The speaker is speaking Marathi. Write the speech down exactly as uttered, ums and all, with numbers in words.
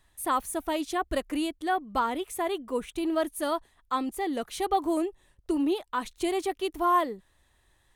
साफसफाईच्या प्रक्रियेतलं बारीकसारीक गोष्टींवरचं आमचं लक्ष बघून तुम्ही आश्चर्यचकित व्हाल.